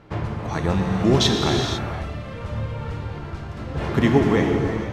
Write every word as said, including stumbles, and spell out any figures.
과연 무엇일까요? 그리고 왜